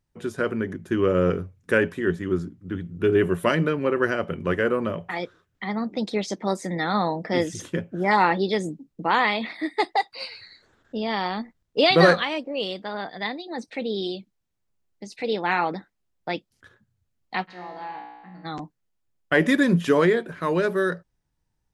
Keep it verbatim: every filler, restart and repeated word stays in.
just happened to to uh Guy Pearce? He was did, did they ever find him? Whatever happened? Like I don't know. I I don't think you're supposed to know because Yeah. yeah, he just bye. Yeah. Yeah, But no, I I agree. The the ending was pretty was pretty loud. Like after all that, I don't know. I did enjoy it. However,